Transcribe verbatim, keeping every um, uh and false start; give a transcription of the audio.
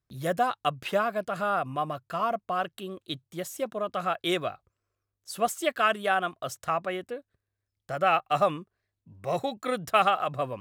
यदा अभ्यागतः मम car parking इत्यस्य पुरतः एव स्वस्य कार्यानम् अस्थापयत् तदा अहं बहु क्रुद्धः अभवम्।